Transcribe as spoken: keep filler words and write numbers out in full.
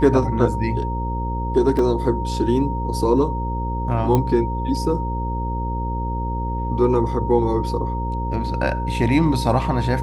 كده بتاعت الناس دي. كده كده أنا بحب شيرين، أصالة، اه. ممكن إليسا. دول أنا بحبهم أوي بصراحة. طب س- شيرين بصراحة أنا شايف